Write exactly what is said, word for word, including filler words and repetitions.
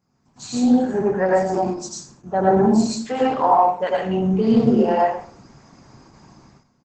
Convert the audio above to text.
She represents the ministry of the interior